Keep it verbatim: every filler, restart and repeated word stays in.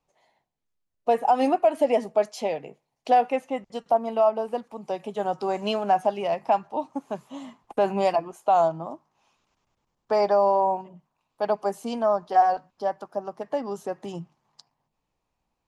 Pues a mí me parecería súper chévere. Claro que es que yo también lo hablo desde el punto de que yo no tuve ni una salida de campo, entonces me hubiera gustado, ¿no? Pero, pero pues sí, no, ya, ya tocas lo que te guste a ti.